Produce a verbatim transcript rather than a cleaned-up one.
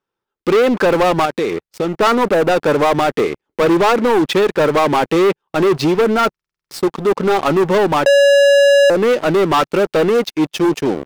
પ્રેમ કરવા માટે, સંતાનો પેદા કરવા માટે, પરિવારનો ઉછેર કરવા માટે અને જીવનના સુખ દુઃખના અનુભવ માટે તને અને માત્ર તને જ ઈચ્છું છું.